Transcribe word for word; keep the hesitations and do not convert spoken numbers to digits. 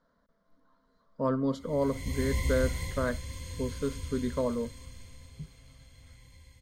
Almost all of the Great Bear Track courses through the hollow.